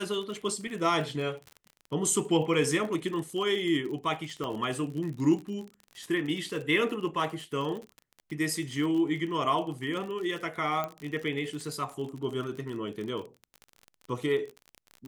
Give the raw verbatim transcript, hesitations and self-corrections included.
outras possibilidades, né? Vamos supor, por exemplo, que não foi o Paquistão, mas algum grupo extremista dentro do Paquistão que decidiu ignorar o governo e atacar independente do cessar-fogo que o governo determinou, entendeu? Porque